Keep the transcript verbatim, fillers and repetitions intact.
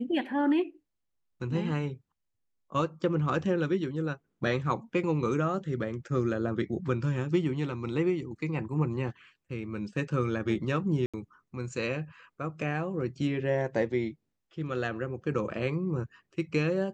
tiếng Việt hơn ấy. Mình thấy Đấy. hay. Ờ, cho mình hỏi thêm là ví dụ như là bạn học cái ngôn ngữ đó thì bạn thường là làm việc một mình thôi hả? Ví dụ như là mình lấy ví dụ cái ngành của mình nha, thì mình sẽ thường làm việc nhóm nhiều, mình sẽ báo cáo rồi chia ra, tại vì khi mà làm ra một cái đồ án mà thiết kế á,